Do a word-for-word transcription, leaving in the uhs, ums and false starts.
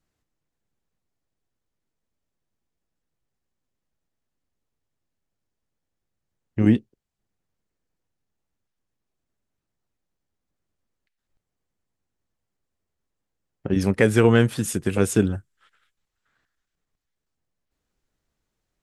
Oui. Ils ont quatre zéro Memphis, c'était facile.